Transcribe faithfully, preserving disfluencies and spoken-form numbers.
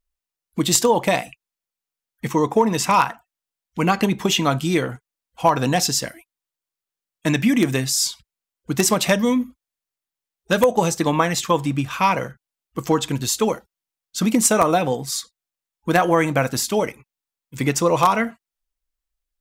which is still okay. If we're recording this hot, we're not going to be pushing our gear harder than necessary. And the beauty of this, with this much headroom, that vocal has to go minus twelve decibels hotter before it's going to distort. So we can set our levels without worrying about it distorting. If it gets a little hotter,